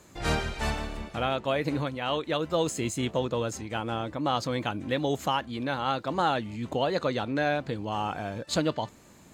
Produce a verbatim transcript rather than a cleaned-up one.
係啦，各位聽眾朋友，又到時事報道嘅時間啦。咁啊，宋慶勤，你有冇發現啦吓？咁啊，如果一個人咧，譬如話誒傷咗膊。